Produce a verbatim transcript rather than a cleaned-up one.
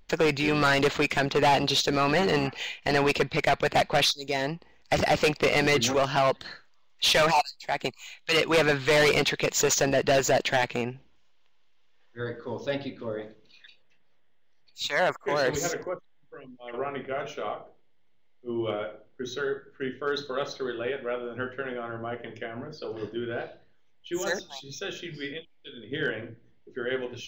Do you mind if we come to that in just a moment, and, and then we can pick up with that question again? I, th I think the image will help show how it's tracking. But it, we have a very intricate system that does that tracking. Very cool. Thank you, Corey. Sure, of course. Okay, so we had a question from uh, Ronnie Gottschalk, who uh, prefers for us to relay it rather than her turning on her mic and camera, so we'll do that. She, wants, she says she'd be interested in hearing if you're able to